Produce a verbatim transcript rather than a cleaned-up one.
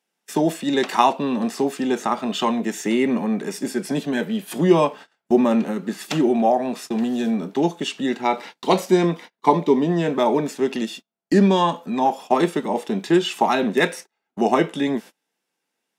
so viele Karten und so viele Sachen schon gesehen und es ist jetzt nicht mehr wie früher, wo man äh, bis vier Uhr morgens Dominion durchgespielt hat. Trotzdem kommt Dominion bei uns wirklich immer noch häufig auf den Tisch, vor allem jetzt, wo Häuptling